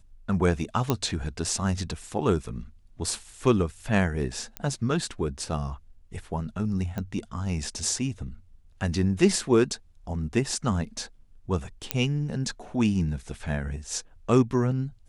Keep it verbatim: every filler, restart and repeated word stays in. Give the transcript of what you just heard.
and where the other two had decided to follow them was full of fairies, as most woods are, if one only had the eyes to see them. And in this wood, on this night, were the king and queen of the fairies, Oberon,